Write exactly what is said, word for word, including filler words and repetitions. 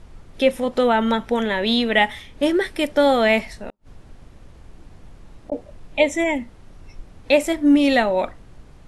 qué foto va más por la vibra, es más que todo eso. Ese, esa es mi labor.